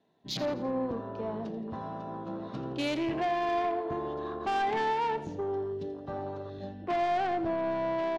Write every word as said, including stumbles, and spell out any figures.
çabukken geri ver hayatı bana.